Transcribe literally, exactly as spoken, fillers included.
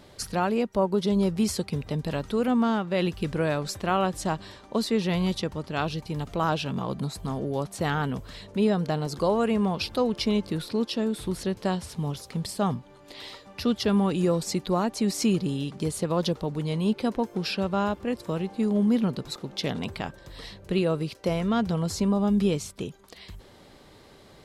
Australije pogođen je visokim temperaturama, veliki broj Australaca osvježenje će potražiti na plažama, odnosno u oceanu. Mi vam danas govorimo što učiniti u slučaju susreta s morskim psom. Čućemo i o situaciji u Siriji gdje se vođa pobunjenika pokušava pretvoriti u mirnodopskog čelnika. Prije ovih tema donosimo vam vijesti.